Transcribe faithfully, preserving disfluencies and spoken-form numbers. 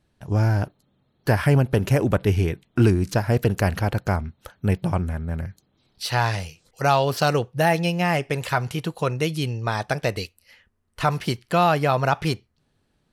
ว่าจะให้มันเป็นแค่อุบัติเหตุหรือจะให้เป็นการฆาตกรรมในตอนนั้นนะนะใช่เราสรุปได้ง่ายๆเป็นคำที่ทุกคนได้ยินมาตั้งแต่เด็กทำผิดก็ยอมรับผิด